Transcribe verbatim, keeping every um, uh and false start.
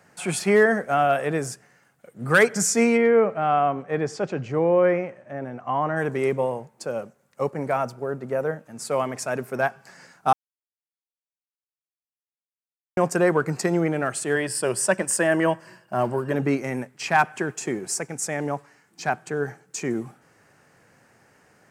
Pastors here, uh, it is great to see you. Um, it is such a joy and an honor to be able to open God's Word together, and so I'm excited for that. Uh, today we're continuing in our series, so Second Samuel, uh, we're going to be in chapter two. Second Samuel, chapter two.